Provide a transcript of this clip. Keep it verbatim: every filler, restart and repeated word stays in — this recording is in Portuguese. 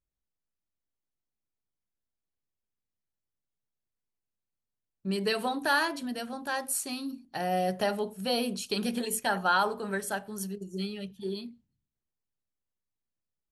Me deu vontade, me deu vontade, sim. É, até vou ver de quem que é aqueles cavalos, conversar com os vizinhos aqui.